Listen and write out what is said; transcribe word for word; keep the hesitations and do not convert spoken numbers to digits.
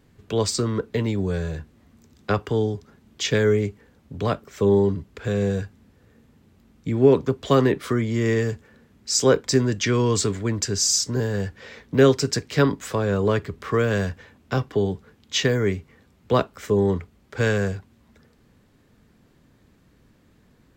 blossom anywhere, apple, cherry, blackthorn, pear. You walked the planet for a year, slept in the jaws of winter's snare, knelt at a campfire like a prayer, apple, cherry, blackthorn, pear.